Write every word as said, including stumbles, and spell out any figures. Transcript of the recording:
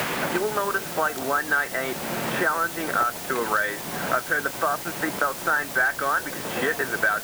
You'll notice Flight one ninety-eight challenging us to a race. I've turned the fasten seatbelt sign back on because shit is about